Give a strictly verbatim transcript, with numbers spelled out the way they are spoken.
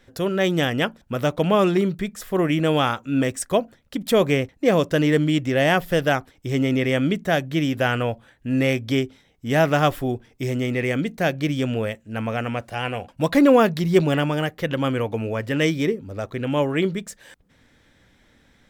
tuna inyanya mathako ma Olympics bũrũri-inĩ wa Mexico. Kipchoge nĩ ahotanire midira ya fedha ihenya-inĩ rĩa mita ngiri ithano na ĩngĩ ya dhahabu ihenya-inĩ rĩa mita ngiri ĩmwe na magana matano. Mwaka-inĩ wa ngiri ĩmwe na magana kenda ma mĩrongo mũgwanja na igĩrĩ mathako-inĩ ma Olympics